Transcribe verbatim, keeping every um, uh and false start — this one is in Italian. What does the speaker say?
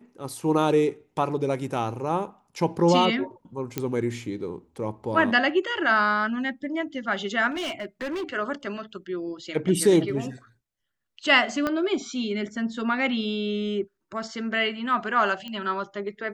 a suonare, parlo della chitarra, ci ho Sì? provato, ma non ci sono mai riuscito, troppo a... Guarda, la chitarra non è per niente facile, cioè a me, eh, per me il pianoforte è molto più È più semplice, perché semplice. comunque, cioè secondo me sì, nel senso magari può sembrare di no, però alla fine una volta che tu hai